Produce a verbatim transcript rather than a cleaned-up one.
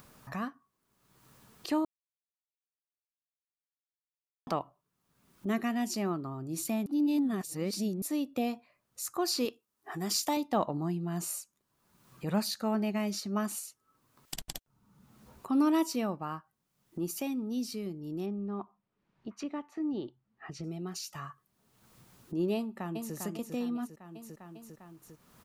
が京都ながラジオのにせんにねんの数字について少し話したいと思います。よろしくお願いします。このラジオはにせんにじゅうにねんのいちがつに始めました。にねんかん続けています。